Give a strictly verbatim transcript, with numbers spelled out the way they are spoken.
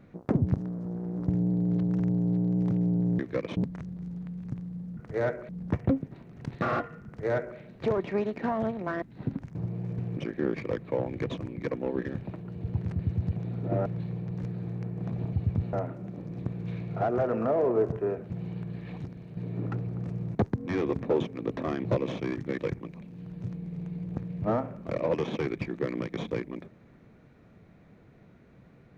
You've got us. Yeah. Yeah. George Reedy calling, line. You're here. Should I call and get some, get them over here? Uh, uh, I'd let them know that, uh... Neither the Post nor the Time ought to say you made a statement. Huh? I ought to say that you're going to make a statement.